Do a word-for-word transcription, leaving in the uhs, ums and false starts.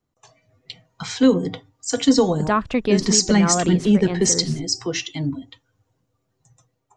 A fluid, such as oil, is displaced when either piston is pushed inward.